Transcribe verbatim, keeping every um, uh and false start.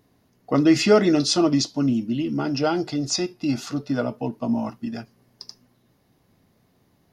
Quando i fiori non sono disponibili, mangia anche insetti e frutti dalla polpa morbida.